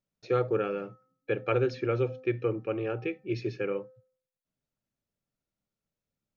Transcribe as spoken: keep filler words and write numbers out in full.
acurada, per part dels filòsofs Tit Pomponi Àtic i Ciceró.